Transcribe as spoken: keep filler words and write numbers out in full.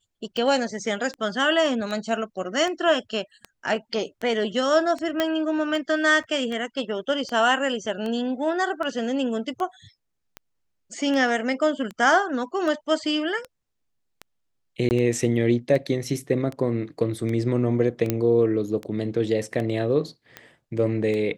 y que bueno, se sean responsables de no mancharlo por dentro, de que hay que, pero yo no firmé en ningún momento nada que dijera que yo autorizaba a realizar ninguna reparación de ningún tipo sin haberme consultado, ¿no? ¿Cómo es posible? Eh, señorita, aquí en sistema con, con su mismo nombre tengo los documentos ya escaneados, donde